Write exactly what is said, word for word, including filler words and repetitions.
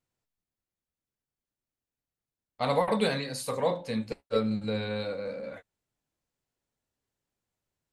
انا برضو يعني استغربت انت ال-